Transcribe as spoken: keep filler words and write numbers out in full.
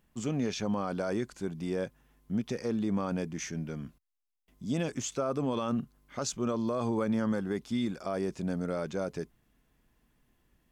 uzun yaşamaya layıktır diye müteellimane düşündüm. Yine üstadım olan Hasbunallahu ve ni'mel vekil ayetine müracaat ettim.